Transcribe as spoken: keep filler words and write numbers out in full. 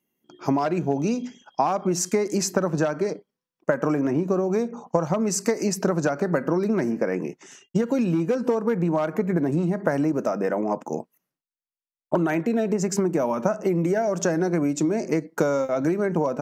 हमारी होगी, आप इसके इस तरफ जाके पेट्रोलिंग नहीं करोगे और हम इसके इस तरफ जाके पेट्रोलिंग नहीं करेंगे। ये कोई लीगल तौर पे डिमार्केटेड नहीं है, पहले ही बता दे रहा हूं आपको। और नाइनटीन नाइंटी सिक्स में क्या हुआ था, इंडिया और चाइना के बीच में एक अग्रीमेंट हुआ था